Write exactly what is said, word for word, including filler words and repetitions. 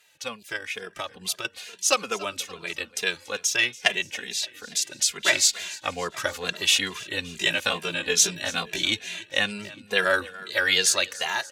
its own fair share of problems, but some of the ones related to, let's say, head injuries, for instance, which right. is a more prevalent issue in the N F L than it is in M L B. And there are areas like that